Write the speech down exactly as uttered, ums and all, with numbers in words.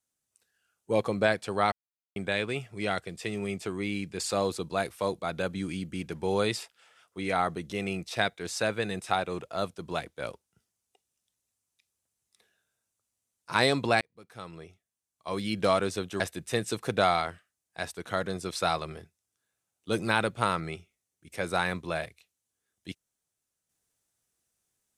Welcome back to Rock Daily. We are continuing to read The Souls of Black Folk by W E B Du Bois. We are beginning chapter seven, entitled Of the Black Belt. I am black but comely, O ye daughters of Jerusalem, as the tents of Kedar, as the curtains of Solomon. Look not upon me, because I am black.